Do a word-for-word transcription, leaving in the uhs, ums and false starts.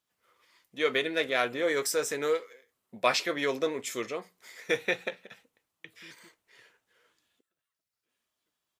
Diyor benimle gel diyor. Yoksa seni başka bir yoldan uçururum.